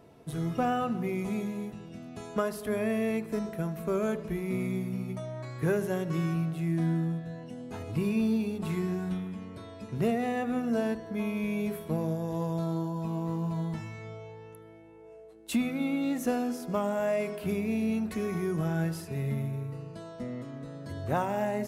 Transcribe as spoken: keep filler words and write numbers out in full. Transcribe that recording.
Around me, my strength and comfort be, 'cause I need you, I need you, never let me fall. Jesus, my King, to you I sing, and I